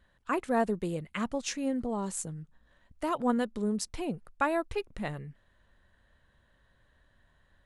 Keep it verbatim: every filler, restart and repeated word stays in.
I'd rather be an apple tree in blossom, that one that blooms pink by our pig pen.